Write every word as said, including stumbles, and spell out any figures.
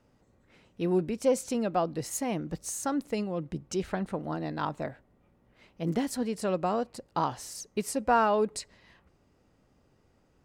It will be tasting about the same, but something will be different from one another. And that's what it's all about us. It's about